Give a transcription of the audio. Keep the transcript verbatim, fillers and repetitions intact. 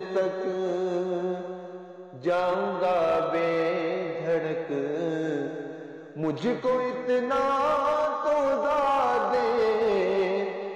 तक जाऊंगा बेधड़क, मुझको इतना तो दाद दे